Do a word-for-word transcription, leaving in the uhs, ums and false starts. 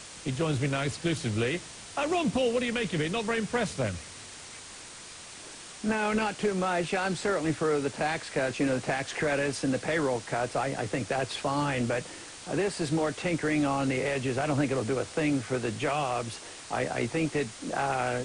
He joins me now exclusively. Uh, Ron Paul, what do you make of it? Not very impressed then? No, not too much. I'm certainly for the tax cuts, you know, the tax credits and the payroll cuts. I, I think that's fine, but uh, this is more tinkering on the edges. I don't think it'll do a thing for the jobs. I, I think that uh,